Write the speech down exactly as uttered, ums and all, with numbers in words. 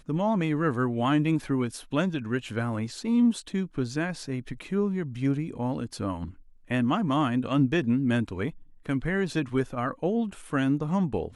The Maumee River, winding through its splendid rich valley, seems to possess a peculiar beauty all its own, and my mind, unbidden mentally, compares it with our old friend the Humboldt,